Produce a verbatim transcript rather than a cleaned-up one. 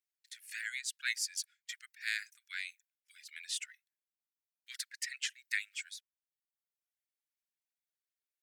to various places to prepare the way for his ministry. What a potentially dangerous